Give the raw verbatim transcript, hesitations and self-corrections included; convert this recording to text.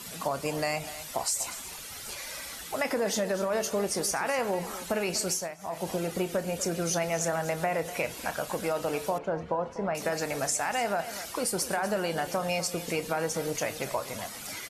godine poslije. U nekadašnjoj Dobrovoljačkoj ulici u Sarajevu prvi su se okupili pripadnici udruženja Zelene beretke, a kako bi odali počast borcima i građanima Sarajeva koji su stradali na tom mjestu prije dvadeset četiri godine.